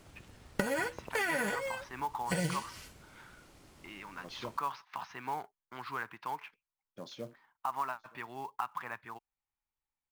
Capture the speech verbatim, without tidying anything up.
Forcément, quand on est corse, et on a du son corse, forcément, on joue à la pétanque. Bien sûr. Avant l'apéro, après l'apéro.